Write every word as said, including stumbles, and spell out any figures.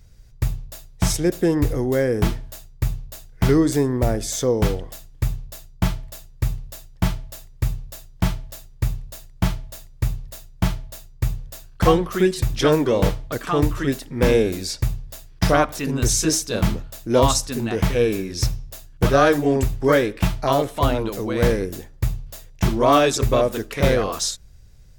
Slipping away, losing my soul. Concrete jungle, a concrete maze, trapped in the system, lost in the haze. But I won't break, I'll find a way to rise above the chaos.